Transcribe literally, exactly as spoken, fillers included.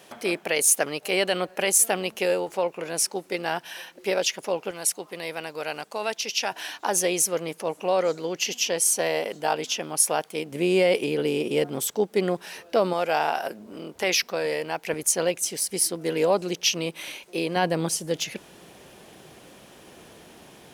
Ti predstavnike. Jedan od predstavnika je folklorna skupina, pjevačka folklorna skupina Ivana Gorana Kovačića, a za izvorni folklor odlučit će se da li ćemo slati dvije ili jednu skupinu. To mora, teško je napraviti selekciju, svi su bili odlični i nadamo se da će